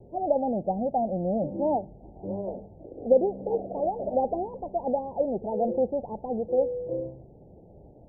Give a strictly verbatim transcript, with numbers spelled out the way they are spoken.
Kan udah mau nikah nih tahun ini. Oh. Oh. Jadi terus kalian datangnya pakai ada ini seragam khusus apa gitu?